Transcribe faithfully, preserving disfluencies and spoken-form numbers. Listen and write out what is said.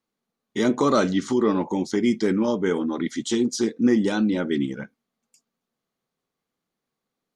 E ancora gli furono conferite nuove onorificenze negli anni a venire.